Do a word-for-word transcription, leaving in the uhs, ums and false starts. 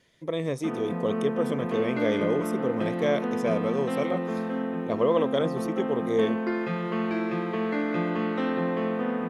siempre necesito y cualquier persona que venga y la use y permanezca, o sea, luego de usarla, la vuelvo a colocar en su sitio porque